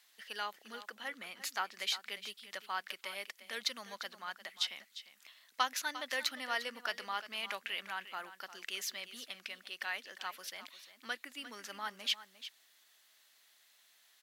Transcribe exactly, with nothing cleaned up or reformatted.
के खिलाफ मुल्क भर में इंसदाद दहशतगर्दी की दफात के तहत दर्जनों मुकदमात दर्ज हैं। पाकिस्तान में दर्ज होने वाले मुकदमात में डॉक्टर इमरान फारूक कत्ल केस में भी एम क्यू एम के कायद अल्ताफ हुसैन मरकजी मुल्ज़मान में